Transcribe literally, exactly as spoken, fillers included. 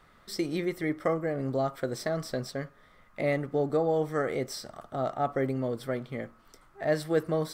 The E V three programming block for the sound sensor, and we'll go over its uh, operating modes right here. As with most